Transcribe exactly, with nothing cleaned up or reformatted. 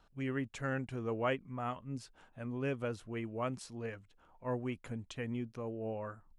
We return to the White Mountains and live as we once lived, or we continued the war.